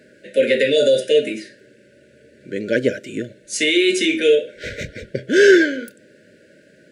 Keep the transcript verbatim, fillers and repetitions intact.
Porque tengo dos totis. Venga ya, tío. Sí, chico.